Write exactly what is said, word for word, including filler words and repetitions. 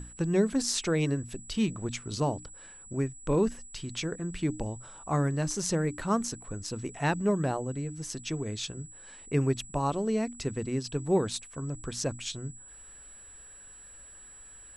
The nervous strain and fatigue which result with both teacher and pupil are a necessary consequence of the abnormality of the situation in which bodily activity is divorced from the perception